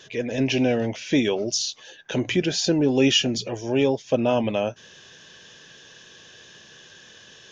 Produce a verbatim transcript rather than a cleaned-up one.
in engineering fields, computer simulations of real phenomena